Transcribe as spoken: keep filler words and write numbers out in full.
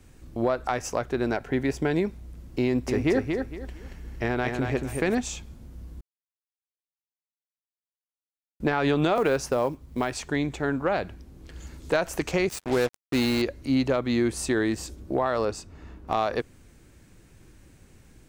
what I selected in that previous menu into, into here, here, here, and I and can I hit can finish. Hit. Now you'll notice though, my screen turned red. That's the case with the E W series wireless. Uh, if